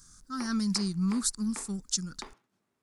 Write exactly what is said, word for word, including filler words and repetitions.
I am indeed most unfortunate.